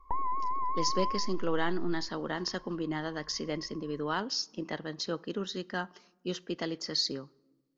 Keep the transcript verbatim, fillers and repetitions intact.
Les beques inclouran una assegurança combinada d'accidents individuals, intervenció quirúrgica i hospitalització.